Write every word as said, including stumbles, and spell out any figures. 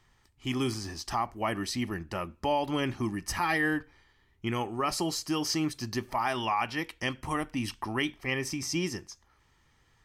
He loses his top wide receiver in Doug Baldwin, who retired. You know, Russell still seems to defy logic and put up these great fantasy seasons.